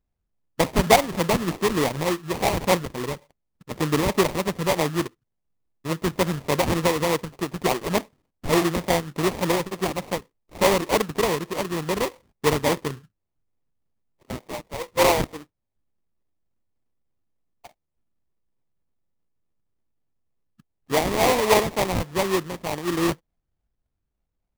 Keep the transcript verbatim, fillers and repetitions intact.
بس صدقني صدقني مش كله، يعني هو دي حاجه فرض خلي بالك، لكن دلوقتي رحلات الفضاء موجوده، ممكن تسافر في الفضاء حاجه زي زي تطلع القمر، او مثلا تروح اللي هو تطلع مثلا تصور الارض كده ويوريك الارض من بره ويرجعوك تاني. يعني اه هو مثلا هتزود مثلا نقول ايه